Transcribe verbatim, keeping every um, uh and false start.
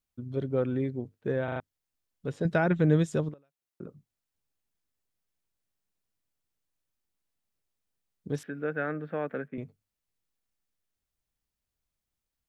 البرجر ليج وبتاع. بس انت عارف ان ميسي افضل لاعب. ميسي دلوقتي عنده سبعة وثلاثين.